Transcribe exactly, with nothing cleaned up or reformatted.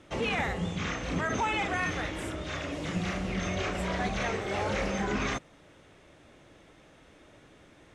Here, for a point of reference.